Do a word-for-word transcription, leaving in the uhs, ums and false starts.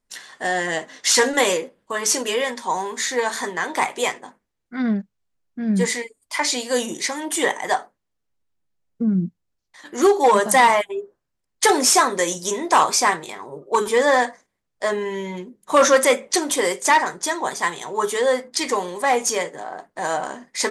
呃，审美或者性别认同是很难改变的，嗯嗯就是它是一个与生俱来的。嗯，如明白。果在正向的引导下面，我觉得，嗯，或者说在正确的家长监管下面，我觉得这种外界的呃审